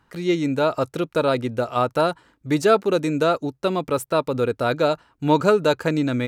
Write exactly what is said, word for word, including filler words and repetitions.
ಕ್ರಿಯೆಯಿಂದ ಅತೃಪ್ತರಾಗಿದ್ದ ಆತ ಬಿಜಾಪುರದಿಂದ ಉತ್ತಮ ಪ್ರಸ್ತಾಪ ದೊರೆತಾಗ ಮೊಘಲ್ ದಖ್ಖನ್ನಿನ ಮೇಲೆ